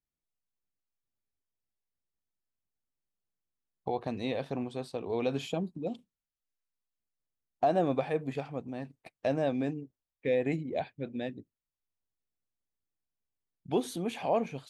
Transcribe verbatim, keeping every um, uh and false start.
هو كان ايه اخر مسلسل؟ واولاد الشمس ده؟ انا ما بحبش احمد مالك، انا من كارهي احمد مالك. بص، مش حوار